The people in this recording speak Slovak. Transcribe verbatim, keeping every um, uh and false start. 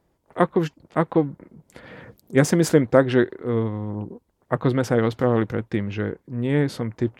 ako, ako, ja si myslím tak, že uh, ako sme sa aj rozprávali predtým, že nie som typ